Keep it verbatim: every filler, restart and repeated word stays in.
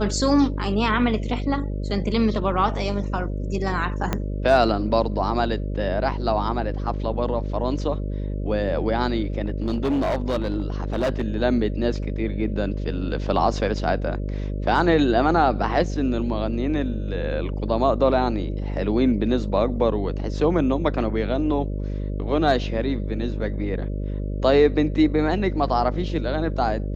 كلثوم عينيها عملت رحلة عشان تلم تبرعات أيام الحرب، دي اللي أنا عارفاها. فعلا برضه عملت رحلة وعملت حفلة بره في فرنسا و... ويعني كانت من ضمن أفضل الحفلات اللي لمت ناس كتير جدا في ال... في العصر ساعتها. فيعني الأمانة بحس إن المغنيين ال... القدماء دول يعني حلوين بنسبة أكبر، وتحسهم إن هم كانوا بيغنوا غنى شريف بنسبة كبيرة. طيب انتي بما إنك ما تعرفيش الأغاني بتاعت